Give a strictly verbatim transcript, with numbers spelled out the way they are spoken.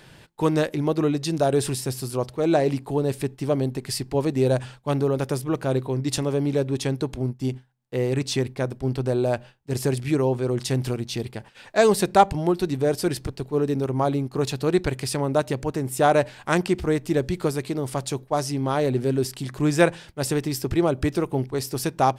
con il modulo leggendario sul stesso slot. Quella è l'icona effettivamente che si può vedere quando lo andate a sbloccare con diciannovemiladuecento punti eh, ricerca appunto del, del Search Bureau, ovvero il centro ricerca. È un setup molto diverso rispetto a quello dei normali incrociatori, perché siamo andati a potenziare anche i proiettili A P, cosa che non faccio quasi mai a livello skill cruiser, ma se avete visto prima il Petro con questo setup